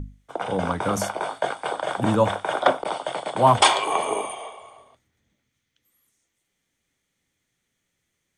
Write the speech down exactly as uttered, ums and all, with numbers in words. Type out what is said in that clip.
Oh my god. Đi rồi. Wow.